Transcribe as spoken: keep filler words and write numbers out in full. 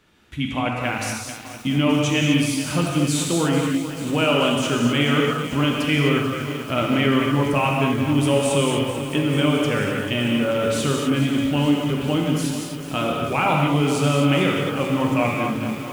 P Podcast. You know Jenny's husband's story well, I'm sure. Mayor Brent Taylor, uh, mayor of North Ogden, who was also in the military and uh, served many deploy- deployments uh, while he was uh, mayor of North Ogden.